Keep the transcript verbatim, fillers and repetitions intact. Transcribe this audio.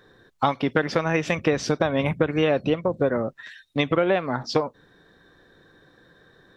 Aunque hay personas que dicen que eso también es pérdida de tiempo, pero no hay problema. So-